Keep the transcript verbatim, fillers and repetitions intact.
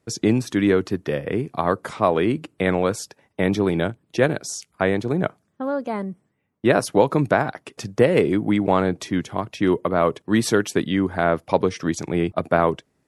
In studio today, our colleague, analyst, Angelina Genis. Hi, Angelina. Hello again. Yes, welcome back. Today, we wanted to talk to you about research that you have published recently about